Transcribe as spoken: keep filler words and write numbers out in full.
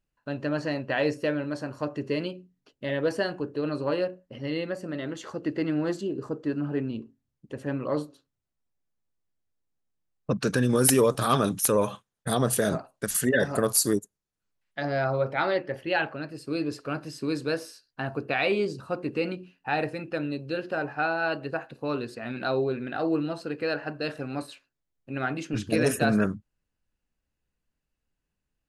فانت مثلا انت عايز تعمل مثلا خط تاني. يعني مثلا كنت وانا صغير، احنا ليه مثلا ما نعملش خط تاني موازي لخط نهر النيل؟ انت فاهم القصد؟ خط تاني موازي هو اتعمل بصراحة، اتعمل فعلا اه. تفريع قناة اه. السويس. آه، هو اتعمل التفريع على قناة السويس، بس قناة السويس بس انا كنت عايز خط تاني، عارف انت، من الدلتا لحد تحت خالص، يعني من اول من اول مصر كده لحد اخر مصر. انه ما عنديش انت مشكلة، عارف انت اصلا. ان